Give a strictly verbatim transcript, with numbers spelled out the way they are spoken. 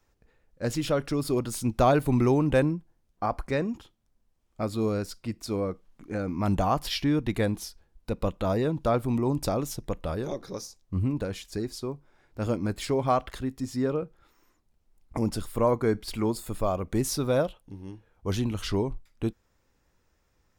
es ist halt schon so, dass ein Teil vom Lohn dann abgeht. Also es gibt so eine äh, Mandatssteuer, die gehen den Parteien. Ein Teil vom Lohn zahlen es den Parteien. Ah, krass. Mhm, das ist safe so. Da könnte man schon hart kritisieren und sich fragen, ob das Losverfahren besser wäre. Mhm. Wahrscheinlich schon. Dort